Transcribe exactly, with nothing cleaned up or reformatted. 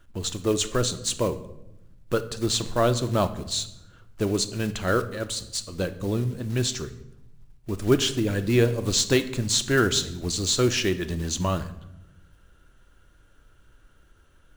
Most of those present spoke, but to the surprise of Malchus, there was an entire absence of that gloom and mystery with which the idea of a state conspiracy was associated in his mind.